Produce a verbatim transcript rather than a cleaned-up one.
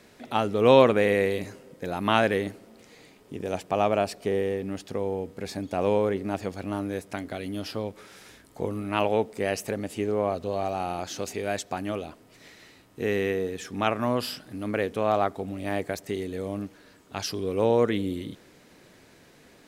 Al dolor de, de la madre y de las palabras que nuestro presentador Ignacio Fernández, tan cariñoso, con algo que ha estremecido a toda la sociedad española. Eh, sumarnos, en nombre de toda la comunidad de Castilla y León, a su dolor y